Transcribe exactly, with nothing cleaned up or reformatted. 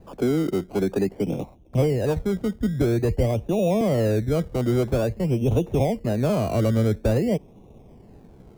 euh, pour les collectionneurs. Oui, alors ce, ce type d'opération, hein, euh, bien ce sont des opérations, je dirais, récurrentes maintenant à la Monopoly.